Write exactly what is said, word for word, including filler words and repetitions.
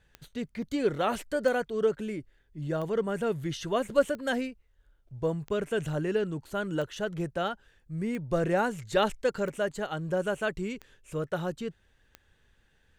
ती किती रास्त दरात उरकली यावर माझा विश्वास बसत नाही! बंपरचं झालेलं नुकसान लक्षात घेता मी बऱ्याच जास्त खर्चाच्या अंदाजासाठी स्वतःची